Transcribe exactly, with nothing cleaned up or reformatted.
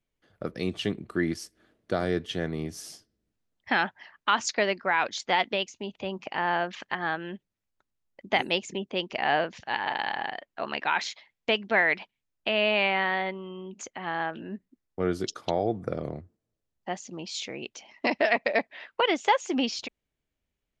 of ancient Greece, Diogenes. Huh. Oscar the Grouch. That makes me think of um that makes me think of uh oh my gosh, Big Bird and um What is it called though? Sesame Street. What is Sesame Street?